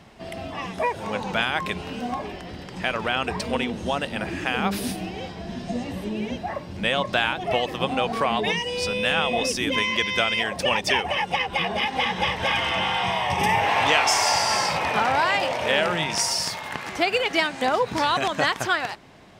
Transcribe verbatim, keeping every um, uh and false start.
Went back and had a round at twenty-one and a half. Nailed that, both of them, no problem. So now we'll see if they can get it done here in twenty-two. Yes. All right. Aries. Taking it down, no problem that time.